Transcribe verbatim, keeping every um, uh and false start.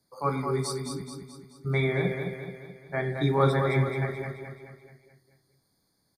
for Louis Mayer, and he was an engineer.